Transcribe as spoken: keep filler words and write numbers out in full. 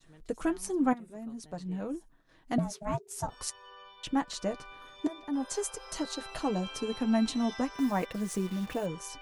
The crimson rambler in his buttonhole, and his red socks, which matched it, lent an artistic touch of colour to the conventional black and white of his evening clothes.